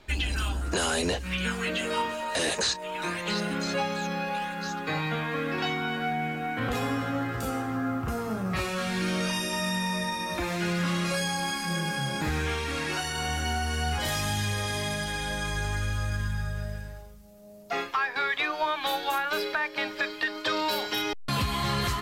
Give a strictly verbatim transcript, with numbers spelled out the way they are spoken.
nine X.